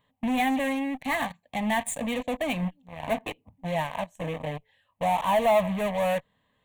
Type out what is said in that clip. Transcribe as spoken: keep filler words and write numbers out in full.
meandering path, and that's a beautiful thing. Yeah, right? Yeah, absolutely. Well, I love your work.